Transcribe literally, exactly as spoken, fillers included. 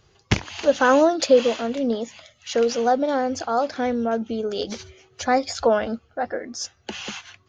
The following table underneath shows Lebanon's all-time rugby league try-scoring records.